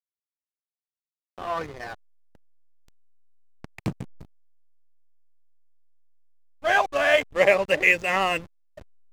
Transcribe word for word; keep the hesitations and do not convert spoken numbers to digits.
Oh, yeah. Rail day! Rail day is on.